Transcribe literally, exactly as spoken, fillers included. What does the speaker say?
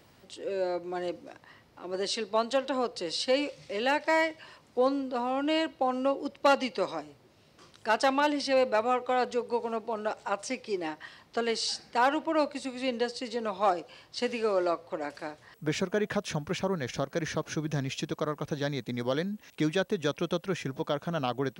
মানে আমাদের শিল্প অঞ্চলটা হচ্ছে সেই এলাকায় কোন ধরনের পণ্য উৎপাদিত হয়, কাঁচামাল হিসেবে ব্যবহার করার যোগ্য কোনো পণ্য আছে কি না, তাহলে তার উপরেও কিছু কিছু ইন্ডাস্ট্রি যেন হয় সেদিকেও লক্ষ্য রাখা। বেসরকারি খাত সম্প্রসারণে সরকারি সব সুবিধা নিশ্চিত করার কথা জানিয়ে তিনি বলেন, কেউ যাতে যত্রতত্র শিল্প কারখানা না গড়ে